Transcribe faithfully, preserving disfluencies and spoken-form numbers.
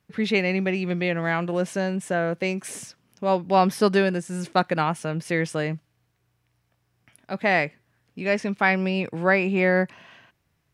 appreciate anybody even being around to listen. So thanks. Well, while I'm still doing this, this is fucking awesome. Seriously. Okay. You guys can find me right here